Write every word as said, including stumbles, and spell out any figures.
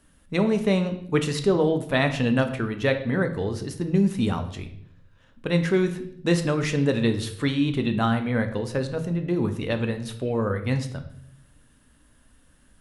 The only thing which is still old-fashioned enough to reject miracles is the new theology. But in truth, this notion that it is free to deny miracles has nothing to do with the evidence for or against them.